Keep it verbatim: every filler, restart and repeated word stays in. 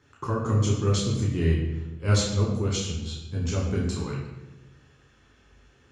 Car comes abreast of the gate, ask no questions, and jump into it.